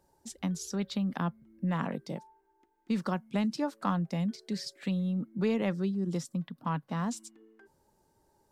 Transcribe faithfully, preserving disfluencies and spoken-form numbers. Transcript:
and switching up narrative. We've got plenty of content to stream wherever you're listening to podcasts.